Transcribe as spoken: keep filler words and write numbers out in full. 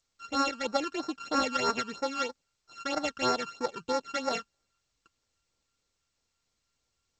सार्वजनिकशिक्षायाः विषये सर्वकारस्य उपेक्षया